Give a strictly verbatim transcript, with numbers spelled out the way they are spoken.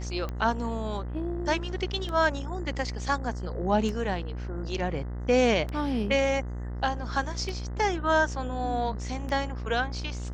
ですよ。あの、へえ。タイミング的には日本で確かさんがつの終わりぐらいに封切られて、はい。で、あの、話自体はその、うん。先代のフランシス